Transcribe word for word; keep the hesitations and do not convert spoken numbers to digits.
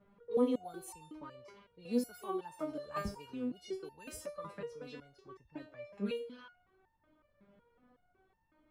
Only one same point. We use the formula from the last video, which is the waist circumference measurement multiplied by three